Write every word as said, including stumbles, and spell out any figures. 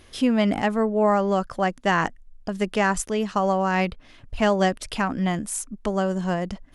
human ever wore a look like that of the ghastly, hollow-eyed, pale-lipped countenance below the hood.